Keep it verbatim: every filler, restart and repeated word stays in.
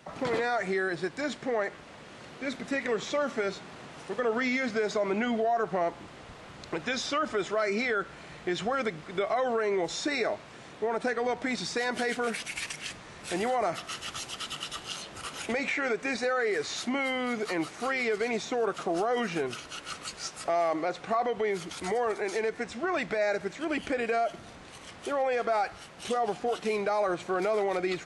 Point out here is at this point, this particular surface, we're going to reuse this on the new water pump. But this surface right here is where the, the O-ring will seal. You want to take a little piece of sandpaper and you want to make sure that this area is smooth and free of any sort of corrosion. Um, that's probably more, and, and if it's really bad, if it's really pitted up, they're only about twelve or fourteen dollars for another one of these